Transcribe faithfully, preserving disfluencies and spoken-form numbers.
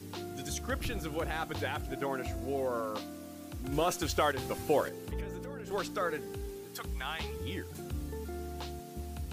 The descriptions of what happens after the Dornish War must have started before it, because the Dornish War started, it took nine years.